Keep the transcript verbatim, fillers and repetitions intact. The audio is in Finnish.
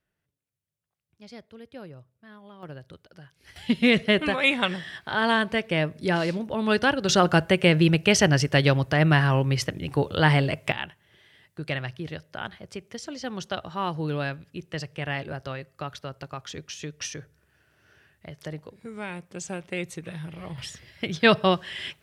Ja sieltä tuli, että joo joo, me ollaan odotettu tätä. että, no ihana. Alaan tekee. Ja, ja mun, mun oli tarkoitus alkaa tekemään viime kesänä sitä jo, mutta en mä ollut mistä niin kuin lähellekään kykenevä kirjoittaa. Et sitten se oli semmoista haahuilua ja itsensä keräilyä toi kaksituhattakaksikymmentäyksi syksy. Että niin kuin... Hyvä, että sä teit sitä ihan rauhassa. Joo,